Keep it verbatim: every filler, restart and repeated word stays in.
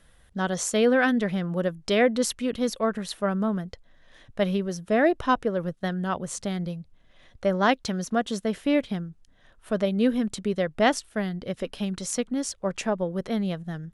Not a sailor under him would have dared dispute his orders for a moment, but he was very popular with them notwithstanding. They liked him as much as they feared him, for they knew him to be their best friend if it came to sickness or trouble with any of them.